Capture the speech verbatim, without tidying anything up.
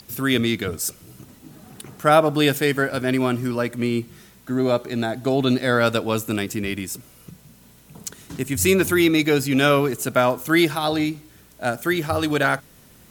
Three Amigos. Probably a favorite of anyone who, like me, grew up in that golden era that was the nineteen eighties. If you've seen The Three Amigos, you know it's about three Holly, uh, three Hollywood actors